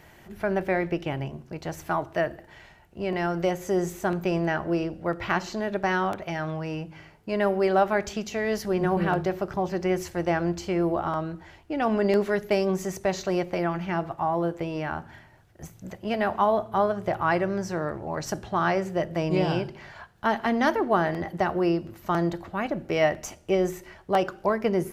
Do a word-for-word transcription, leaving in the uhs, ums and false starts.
From the very beginning, we just felt that, you know, this is something that we were passionate about, and we, you know, we love our teachers. We know mm-hmm. how difficult it is for them to, um, you know, maneuver things, especially if they don't have all of the, uh, you know, all, all of the items or, or supplies that they yeah. need. Uh, another one that we fund quite a bit is like organization.